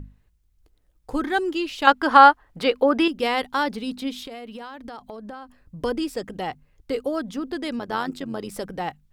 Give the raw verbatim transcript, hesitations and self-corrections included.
खुर्रम गी शक्क हा जे ओह्‌दी गैर हाजरी च शहरयार दा औह्‌दा बधी सकदा ऐ ते ओह् जुद्ध दे मैदान च मरी सकदा ऐ।